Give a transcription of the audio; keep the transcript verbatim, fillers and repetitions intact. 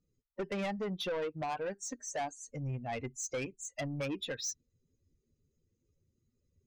The band enjoyed moderate success in the United States and major